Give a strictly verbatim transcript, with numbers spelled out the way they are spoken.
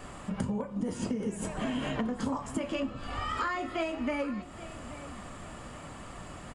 important this is. And the clock's ticking. I think they